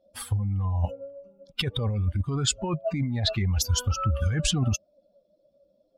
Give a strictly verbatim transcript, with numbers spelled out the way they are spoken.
φωνώ και το ρόλο του οικοδεσπότη, μιας και είμαστε στο στούντιο Ε,